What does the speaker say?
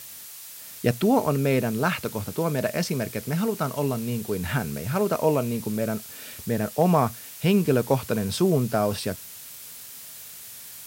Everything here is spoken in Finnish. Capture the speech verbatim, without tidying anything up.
Ja tuo on meidän lähtökohta, tuo on meidän esimerkki, että me halutaan olla niin kuin hän. Me ei haluta olla niin kuin meidän, meidän oma henkilökohtainen suuntaus ja